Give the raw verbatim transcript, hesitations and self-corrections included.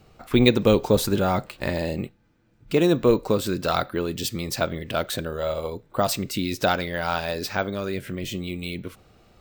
if we can get the boat close to the dock, and getting the boat close to the dock really just means having your ducks in a row, crossing your T's, dotting your I's, having all the information you need before